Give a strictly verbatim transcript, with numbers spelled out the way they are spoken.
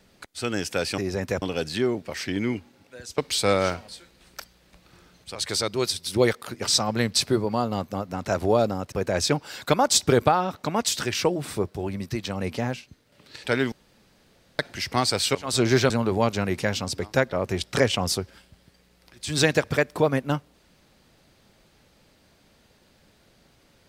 comme ça dans les stations de radio, par chez nous. Ben, c'est pas pour ça. Parce que ça doit, tu dois y ressembler un petit peu pas mal dans, dans, dans ta voix, dans ta interprétation. Comment tu te prépares? Comment tu te réchauffes pour imiter Johnny Cash? Je suis allé le voir, puis je pense à ça. J'ai eu l'occasion de voir Johnny Cash en spectacle, alors tu es très chanceux. Et tu nous interprètes quoi maintenant?